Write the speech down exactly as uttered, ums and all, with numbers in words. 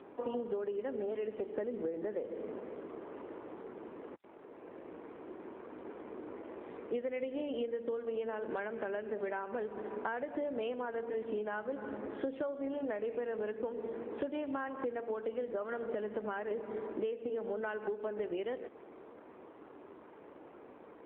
ஜோடியிடம் நேரடி சிக்கலில் விழுந்தது. இதனிடையே இந்த தோல்வியினால் மனம் தளர்ந்து விடாமல் அடுத்து மே மாதத்தில் சீனாவில் சுஷோவில் நடைபெறவிருக்கும் சுதீர்மான் கிண்ண போட்டியில் கவனம் செலுத்துமாறு தேசிய முன்னாள் பூப்பந்து வீரர்